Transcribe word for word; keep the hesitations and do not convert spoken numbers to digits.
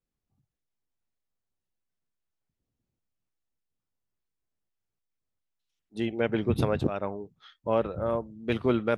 जी, मैं बिल्कुल समझ पा रहा हूँ। और अ, बिल्कुल मैं